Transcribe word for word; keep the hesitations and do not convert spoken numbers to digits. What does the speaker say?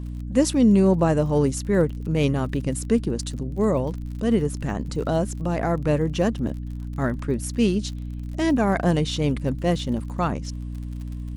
This renewal by the Holy Spirit may not be conspicuous to the world, but it is patent to us by our better judgment, our improved speech, and our unashamed confession of Christ.